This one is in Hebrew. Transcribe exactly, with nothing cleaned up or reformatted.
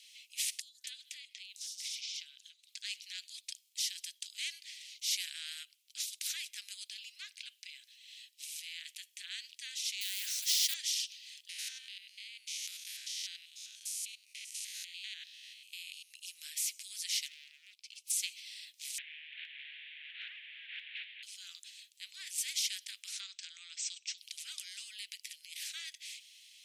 הפתרת את האמא הקשישה, למרות ההתנהגות שאתה טוען שאחותך הייתה מאוד אלימה כלפיה, ואתה טענת שהיה חשש עם הסיפור הזה של יצא. ואמרה, זה שאתה בחרת לא לעשות שום דבר לא עולה בקנה אחד